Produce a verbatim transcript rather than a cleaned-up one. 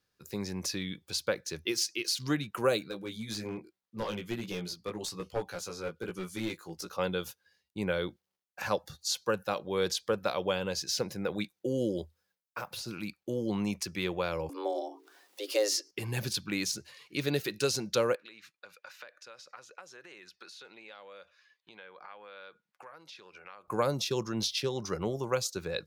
things into perspective. It's it's really great that we're using not only video games, but also the podcast as a bit of a vehicle to kind of, you know, help spread that word, spread that awareness. It's something that we all, absolutely all need to be aware of more, because inevitably, it's, even if it doesn't directly affect us as as it is, but certainly our, you know, our grandchildren, our grandchildren's children, all the rest of it,